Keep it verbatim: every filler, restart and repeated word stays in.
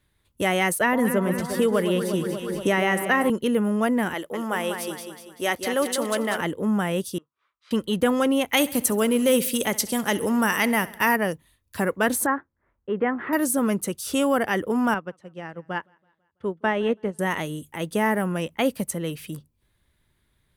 Yaya tsarin zamantakewar yake? Yaya tsarin ilimin wannan al'umma yake? Ya talaucin wannan al'umma yake? Shin idan wani ya aikata wani laifi a cikin al'umma ana ƙara karɓarsa? Idan har zamantakewar al'umma ba ta gyaru ba, to ba yadda za a yi a gyara mai aikata laifi.